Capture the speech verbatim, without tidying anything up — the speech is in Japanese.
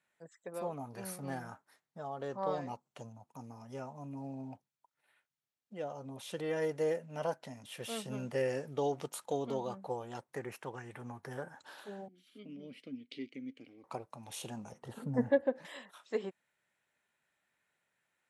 ですけど。そうなんでうんすね。うん。いや、あれどうはい。なってんのかな。いや、あのいや、あの、知り合いで奈良県出うん、ふん。身で動物行動うんうん。学をやってる人がいるので、おお、ふんふん。その人に聞いてみたらわかるかもしれないですね。ぜひ